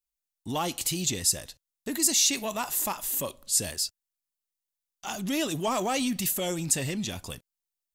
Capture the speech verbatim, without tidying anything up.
Like T J said. Who gives a shit what that fat fuck says? Uh, really, why, why are you deferring to him, Jacqueline?